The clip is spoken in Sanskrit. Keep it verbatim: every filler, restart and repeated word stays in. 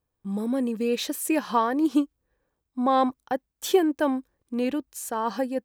मम निवेशस्य हानिः माम् अत्यन्तं निरुत्साहयत्।